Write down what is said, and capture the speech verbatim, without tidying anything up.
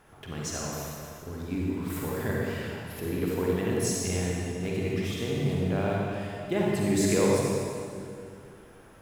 to myself or you for thirty to forty minutes and make it interesting. And uh, yeah, it's a new skill.